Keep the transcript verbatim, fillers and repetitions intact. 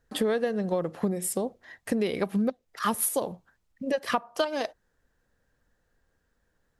줘야 되는 거를 보냈어. 근데 얘가 분명 봤어. 근데 답장을